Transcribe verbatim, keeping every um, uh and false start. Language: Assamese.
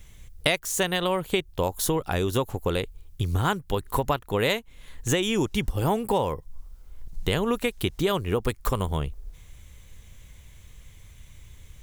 এক্স চেনেলৰ সেই টক শ্ব'ৰ আয়োজকসকলে ইমান পক্ষপাত কৰে যে ই অতি ভয়ংকৰ। তেওঁলোকে কেতিয়াও নিৰপেক্ষ নহয়।